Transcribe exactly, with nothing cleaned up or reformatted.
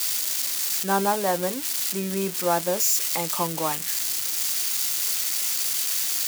Nana Lemon Lee Wee Brothers and Khong Guan